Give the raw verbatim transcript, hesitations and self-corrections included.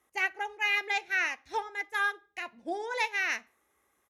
จากโรงแรมเลยค่ะโทรมาจองกับฮูเลยค่ะ